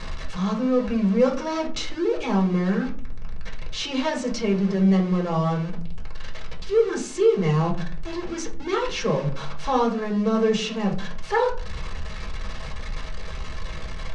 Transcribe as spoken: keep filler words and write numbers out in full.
Father will be real glad too, Elmer. She hesitated and then went on. You must see now that it was natural Father and Mother should have felt